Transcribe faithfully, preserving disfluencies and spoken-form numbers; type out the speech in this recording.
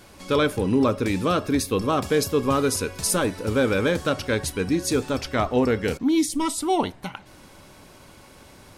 Telefon nula tri dva tristo dva petsto dvadeset, sajt w w w tačka ekspedicio tačka org. Mi smo svojta.